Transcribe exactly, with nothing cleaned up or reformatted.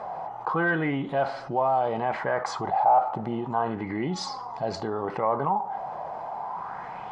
Clearly F Y and F X would have to be at ninety degrees as they're orthogonal.